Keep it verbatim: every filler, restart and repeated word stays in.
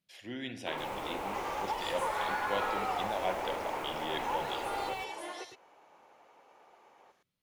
Früh in seinem Leben musste er Verantwortung innerhalb der Familie übernehmen.